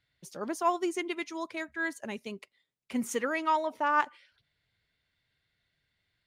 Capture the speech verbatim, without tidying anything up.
service all of these individual characters. And I think considering all of that,